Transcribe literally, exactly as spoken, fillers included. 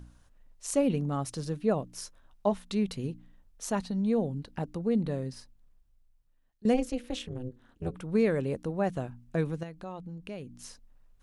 Sailing masters of yachts, off-duty, sat and yawned at the windows. Lazy fishermen looked wearily at the weather over their garden gates,